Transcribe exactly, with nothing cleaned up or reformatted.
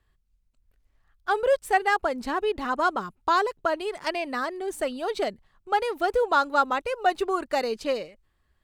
અમૃતસરના પંજાબી ઢાબામાં પાલક પનીર અને નાનનું સંયોજન મને વધુ માંગવા માટે મજબૂર કરે છે.